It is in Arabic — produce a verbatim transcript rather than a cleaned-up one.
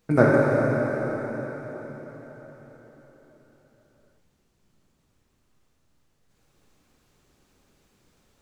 عندك.